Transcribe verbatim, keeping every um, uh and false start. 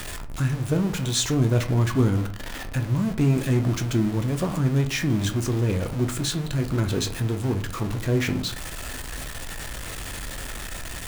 I have vowed to destroy that white world, and my being able to do whatever I may choose with the lair would facilitate matters and avoid complications.